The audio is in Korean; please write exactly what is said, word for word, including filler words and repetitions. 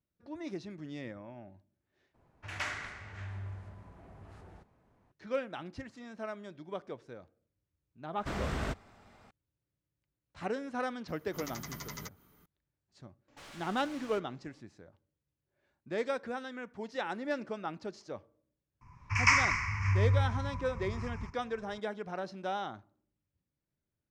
꿈이 계신 분이에요. 그걸 망칠 수 있는 사람은요, 누구밖에 없어요? 나밖에 없어요. 다른 사람은 절대 그걸 망칠 수 없어요. 그렇죠? 나만 그걸 망칠 수 있어요. 내가 그 하나님을 보지 않으면 그건 망쳐지죠. 하지만 내가 하나님께서 내 인생을 빛 가운데로 다니게 하길 바라신다.